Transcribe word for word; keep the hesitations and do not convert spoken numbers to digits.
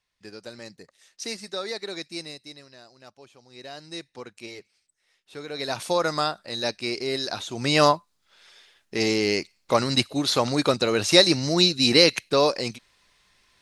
de totalmente. Sí, sí, todavía creo que tiene, tiene una- un apoyo muy grande porque yo creo que la forma en la que él asumió eh, con un discurso muy controversial y muy directo, e